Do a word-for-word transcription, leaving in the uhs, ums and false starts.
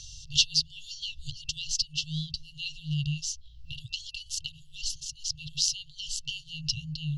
which was more elaborately dressed and jeweled than the other ladies, and her elegance and her restlessness made her seem less alien to Undine.